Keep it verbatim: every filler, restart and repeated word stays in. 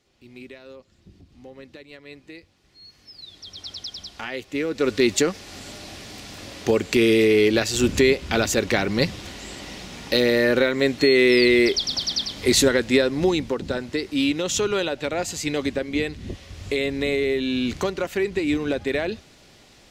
inmigrado momentáneamente a este otro techo porque las asusté al acercarme. Eh, realmente es una cantidad muy importante, y no solo en la terraza, sino que también en el contrafrente y en un lateral